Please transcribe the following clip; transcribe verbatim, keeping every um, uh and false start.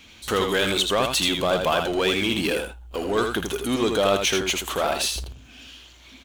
Program is brought to you by Bible Way Media, a work of the Ulaga Church of Christ.